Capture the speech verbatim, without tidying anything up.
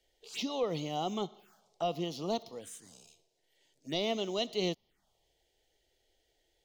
cure him of his leprosy. Naaman went to his